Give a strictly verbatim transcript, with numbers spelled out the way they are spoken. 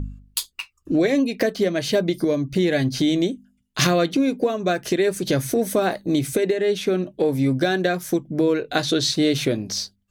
Wengi kati ya mashabiki wa mpira nchini hawajui kwamba kirefu cha FUFA ni Federation of Uganda Football Associations.